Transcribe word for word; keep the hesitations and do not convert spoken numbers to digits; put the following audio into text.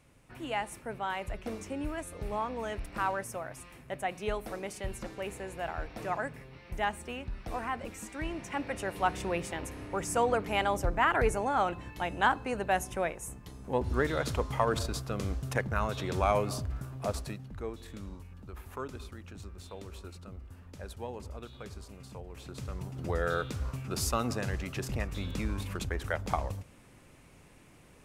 U P S provides a continuous, long-lived power source that's ideal for missions to places that are dark, dusty, or have extreme temperature fluctuations, where solar panels or batteries alone might not be the best choice. Well, radioisotope power system technology allows us to go to the furthest reaches of the solar system, as well as other places in the solar system where the sun's energy just can't be used for spacecraft power.